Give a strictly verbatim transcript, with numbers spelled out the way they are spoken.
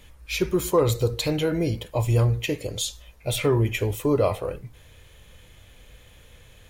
She prefers the tender meat of young chickens as her ritual food offering.